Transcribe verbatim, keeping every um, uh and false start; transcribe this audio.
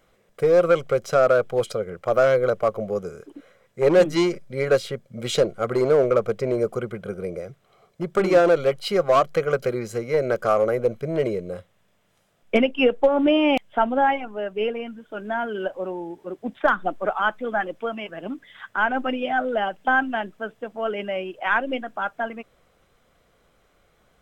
தேர்தல் பிரச்சார போஸ்டர்கள், பதாகைகளை பார்க்கும்போது எனர்ஜி லீடர்ஷிப் விஷன் அப்படின்னு உங்களை பற்றி நீங்கள் குறிப்பிட்டிருக்கிறீங்க. இப்படியான லட்சிய வார்த்தைகளை தெரிவு செய்ய என்ன காரணம்? இதன் பின்னணி என்ன? எனக்கு எப்பவுமே சமுதாய வேலை என்று சொன்னால் ஒரு ஒரு உற்சாகம், ஒரு ஆற்றல் தான் எப்பவுமே வரும். ஆனபடியால் தான் நான் ஃபர்ஸ்ட் ஆஃப் ஆல் என்னை யாரும் என்ன பார்த்தாலுமே